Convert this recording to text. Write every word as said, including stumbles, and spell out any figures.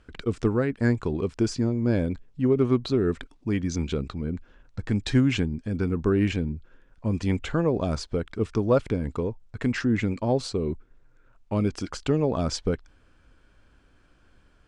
of the right ankle of this young man, you would have observed, ladies and gentlemen, a contusion and an abrasion. On the internal aspect of the left ankle, a contusion also. On its external aspect,